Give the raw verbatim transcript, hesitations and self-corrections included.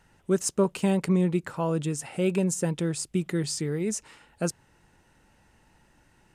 with Spokane Community College's Hagen Center Speaker Series, as